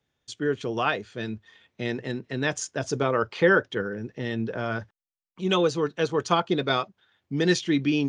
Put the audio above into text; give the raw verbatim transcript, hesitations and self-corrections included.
spiritual life, and and and and that's that's about our character. And and uh, you know, as we're as we're talking about ministry being